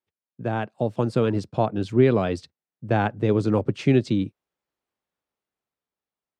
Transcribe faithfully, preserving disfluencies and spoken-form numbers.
that Alfonso and his partners realized that there was an opportunity